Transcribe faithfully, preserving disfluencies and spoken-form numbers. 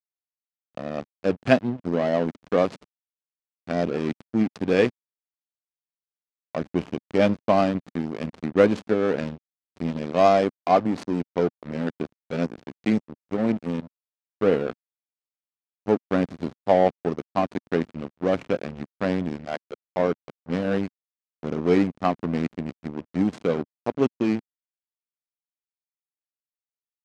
Uh, Ed Penton, who I always trust, had a tweet today. Archbishop Genswein to N C Register and C N A Live. Obviously, Pope Emeritus Benedict the sixteenth will join in prayer. Pope Francis' call for the consecration of Russia and Ukraine to the Immaculate Heart of Mary, with awaiting confirmation if he will do so publicly